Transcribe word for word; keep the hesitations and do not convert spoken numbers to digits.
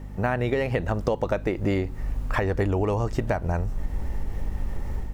หน้านี้ก็ยังเห็นทำตัวปกติดีใครจะไปรู้เลยว่าเขาคิดแบบนั้น